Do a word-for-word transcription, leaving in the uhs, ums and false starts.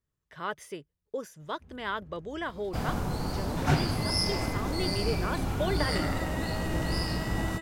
खाद से उस वक्त मैं आग बबूला हो उठा जब उसने सबके सामने मेरे राज़ खोल डाले।